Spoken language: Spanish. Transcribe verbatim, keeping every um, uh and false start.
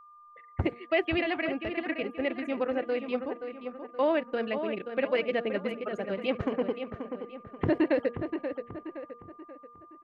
Pues que mira la pregunta que prefieres tener visión borrosa todo el tiempo o ver todo en blanco y negro, pero puede que ya tengas visión borrosa todo el tiempo.